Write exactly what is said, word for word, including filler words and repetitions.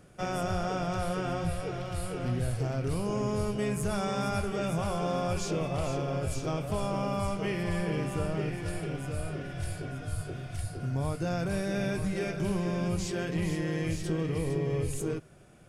یه هرو میزر به هاشو از خفا میزن مادرت یه گوشه این تو رو